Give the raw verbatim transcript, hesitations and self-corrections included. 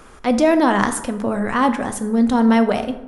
I dare not ask him for her address and went on my way.